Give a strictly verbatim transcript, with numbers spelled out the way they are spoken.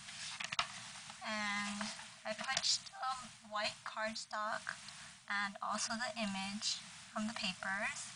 And I punched um, white cardstock and also the image from the papers.